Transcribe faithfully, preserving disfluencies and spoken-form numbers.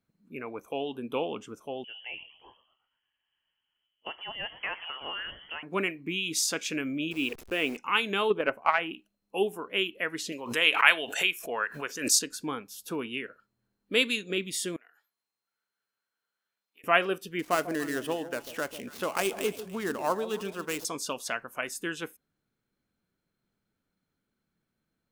you know, withhold, indulge, withhold. It wouldn't be such an immediate thing. I know that if I overate every single day, I will pay for it within six months to a year. Maybe, maybe sooner. If I live to be five hundred years old, that's stretching. So I, it's weird. Our religions are based on self-sacrifice. There's a